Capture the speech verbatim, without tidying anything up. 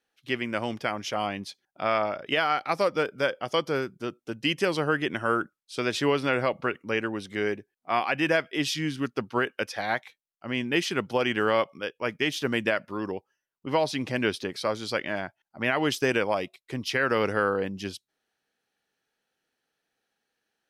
giving the hometown shines. Uh, yeah, I, I thought that, that I thought the, the the details of her getting hurt so that she wasn't there to help Britt later was good. Uh, I did have issues with the Britt attack. I mean, they should have bloodied her up. Like, they should have made that brutal. We've all seen kendo sticks, so I was just like, eh. I mean, I wish they'd have, like, concertoed her and just